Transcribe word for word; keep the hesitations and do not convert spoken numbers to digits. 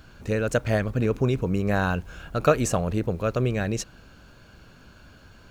เทเราจะแพงมากพอดีว่าพรุ่งนี้ผมมีงานแล้วก็อีกสองอาทิตย์ผมก็ต้องมีงานนี่